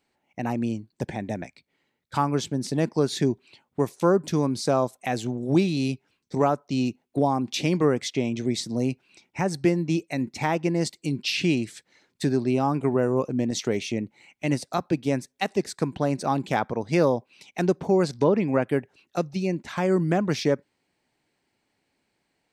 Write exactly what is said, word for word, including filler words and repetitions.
and I mean the pandemic. Congressman San Nicolas, who referred to himself as we throughout the Guam Chamber Exchange recently, has been the antagonist in chief to the Leon Guerrero administration and is up against ethics complaints on Capitol Hill and the poorest voting record of the entire membership